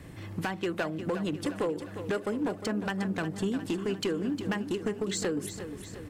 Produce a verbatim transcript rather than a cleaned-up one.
và điều động bổ nhiệm chức vụ đối với một trăm ba mươi lăm đồng chí chỉ huy trưởng ban chỉ huy quân sự.